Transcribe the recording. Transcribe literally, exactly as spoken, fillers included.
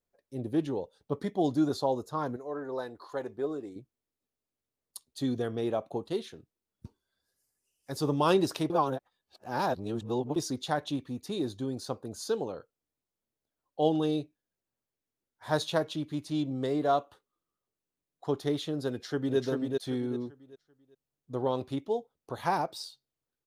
individual. But people will do this all the time in order to lend credibility to their made-up quotation. And so the mind is capable of adding. It was obviously ChatGPT is doing something similar. Only has ChatGPT made up quotations and attributed, attributed them to attributed, attributed. the wrong people? Perhaps.